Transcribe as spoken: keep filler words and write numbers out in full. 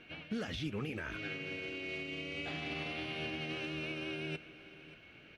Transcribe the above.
La Gironina.